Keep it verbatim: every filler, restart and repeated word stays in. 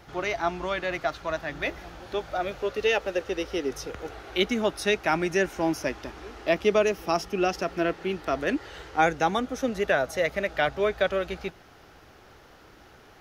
করে এমব্রয়ডারি কাজ করা থাকবে। তো আমি প্রতিটাই আপনাদেরকে দেখিয়ে দিচ্ছি। এটি হচ্ছে কামিজের ফ্রন্ট সাইডটা, একেবারে ফার্স্ট টু লাস্ট আপনারা প্রিন্ট পাবেন। আর দামান পোষণ যেটা আছে এখানে কাটওয়ার্ক কাটওয়ার্ক একটি